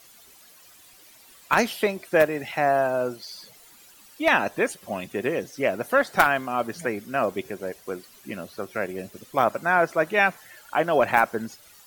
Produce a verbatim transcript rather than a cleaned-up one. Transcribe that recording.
I think that it has, yeah, at this point it is. Yeah, the first time, obviously, no, because I was, you know, still trying to get into the plot. But now it's like, yeah, I know what happens.